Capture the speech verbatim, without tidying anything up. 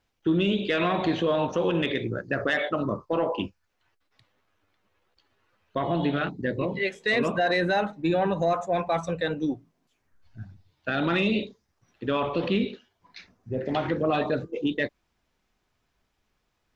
তুমি কেন কিছু অংশ অন্যকে দিবা? দেখো এক নম্বর পরকি কখন দিবা? দেখো it extends the result beyond what one person can do. তার মানে এটা অর্থ কি যে তোমাকে বলা হইতাছে এটা